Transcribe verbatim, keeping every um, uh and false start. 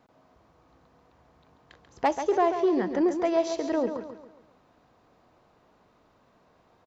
Спасибо, Афина, ты настоящий друг.